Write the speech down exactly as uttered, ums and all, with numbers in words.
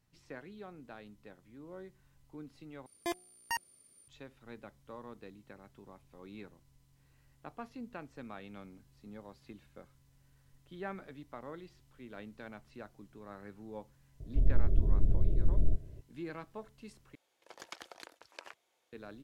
serion da intervjuoj kun signor ĉefredaktoro de Literatura Foiro. La pasintan semajnon, signoro Silfer, kiam vi parolis pri la internacia kultura revuo Literatura Foiro, vi raportis pri de la